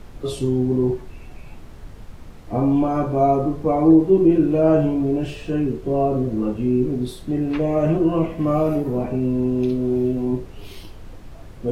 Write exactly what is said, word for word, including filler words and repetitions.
رسوله أما بعد فأعوذ بالله من الشيطان الرجيم بسم الله الرحمن الرحيم